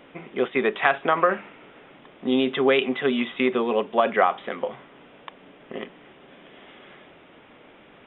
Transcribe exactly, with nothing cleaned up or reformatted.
you'll see the test number. You need to wait until you see the little blood drop symbol. Right.